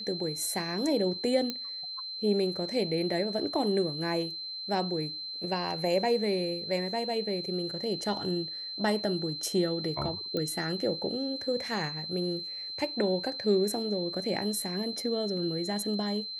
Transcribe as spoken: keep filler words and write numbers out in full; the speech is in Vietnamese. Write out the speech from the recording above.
từ buổi sáng ngày đầu tiên thì mình có thể đến đấy và vẫn còn nửa ngày, và buổi và vé bay về vé máy bay bay về thì mình có thể chọn bay tầm buổi chiều để có một buổi sáng kiểu cũng thư thả, mình thách đồ các thứ xong rồi có thể ăn sáng ăn trưa rồi mới ra sân bay.